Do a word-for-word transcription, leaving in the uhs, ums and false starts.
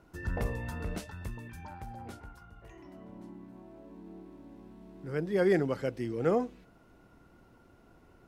Nos vendría bien un bajativo, ¿no?